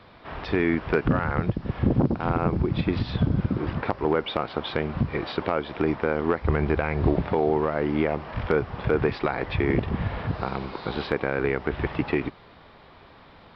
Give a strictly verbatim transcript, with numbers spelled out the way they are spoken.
to the ground, uh, which is a couple of websites I've seen. It's supposedly the recommended angle for a uh, for for this latitude. Um, as I said earlier, with fifty-two.